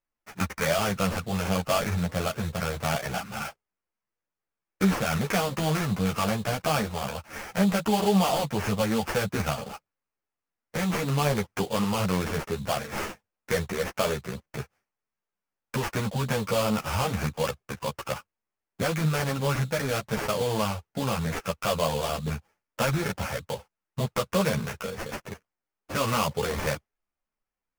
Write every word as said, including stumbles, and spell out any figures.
Nyt vie aikansa, kunnes alkaa ihmetellä ympäröivää elämää. Isä, mikä on tuo lintu, joka lentää taivaalla? Entä tuo ruma otus, joka juoksee pihalla? Ensin mainittu on mahdollisesti varis, kenties talityttö. Tuskin kuitenkaan hanhiporttikotka. Jälkimmäinen voisi periaatteessa olla punaniska kavallaabi tai virtahepo, mutta todennäköisesti se on naapurin seppä.